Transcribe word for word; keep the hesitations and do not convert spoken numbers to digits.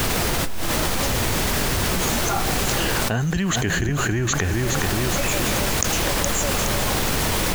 Андрюшка, хрю, хрюшка, хрюшка, хрюшка.